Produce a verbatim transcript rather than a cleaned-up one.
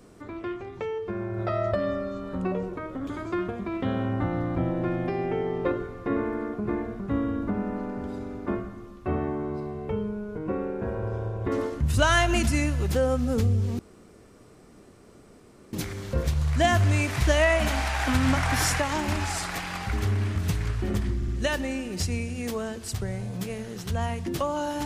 Fly me to the moon. Let me play among the stars. Let me see what spring is like. Or